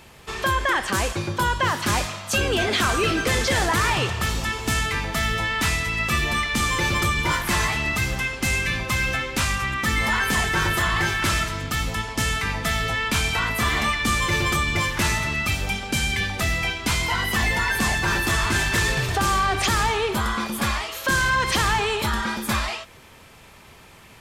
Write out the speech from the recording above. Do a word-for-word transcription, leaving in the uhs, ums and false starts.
发大财，发大财，今年好运跟着来。发财，发财发财，发财，发财发财发财，发财发财发财。